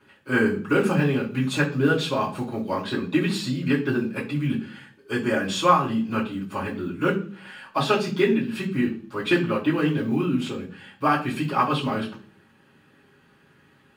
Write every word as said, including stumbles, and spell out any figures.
Øh, lønforhandlinger ville tage et medansvar for konkurrenceevnen. Det vil sige i virkeligheden, at de ville være ansvarlige, når de forhandlede løn. Og så til gengæld fik vi, for eksempel, og det var en af modydelserne, var, at vi fik arbejdsmarkeds